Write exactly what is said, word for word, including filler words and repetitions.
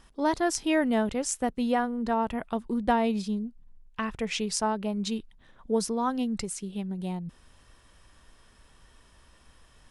Let us here notice that the young daughter of Udaijin, after she saw Genji, was longing to see him again.